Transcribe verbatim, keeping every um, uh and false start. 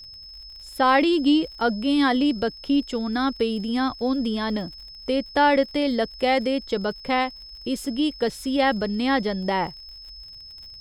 साढ़ी गी अग्गें आह्‌ली बक्खी चोनां पेइदियां होंदियां न ते धड़ ते लक्कै दे चबक्खै इसगी कस्सियै बन्नेआ जंदा ऐ।